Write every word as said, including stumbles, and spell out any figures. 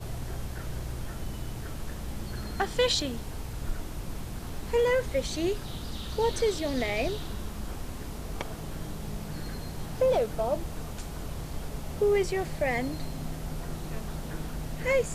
A fishy. Hello, fishy. What is your name? Hello, Bob. Who is your friend? Hi,